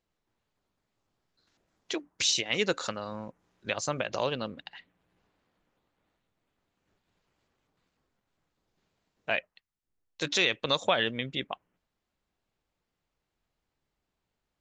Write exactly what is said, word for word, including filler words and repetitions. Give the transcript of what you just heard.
就便宜的可能两三百刀就能买。哎，这这也不能换人民币吧？